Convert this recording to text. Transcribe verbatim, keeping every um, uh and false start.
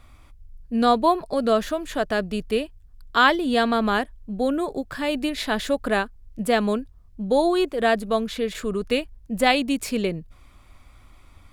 নবম ও দশম শতাব্দীতে আল ইয়ামামার বনু উখাইদির শাসকরা যেমন বৌইদ রাজবংশের শুরুতে জাইদি ছিলেন।